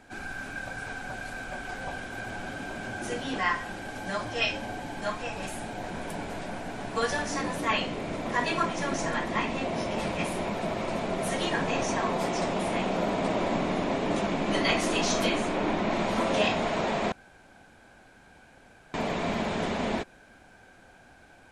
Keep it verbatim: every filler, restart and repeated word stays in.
次は野毛野毛です。ご乗車の際、駆け込み乗車は大変危険です。次の電車をお待ちください。The next station is 野毛。